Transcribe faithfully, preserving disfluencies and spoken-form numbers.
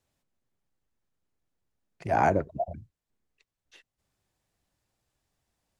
Claro, claro.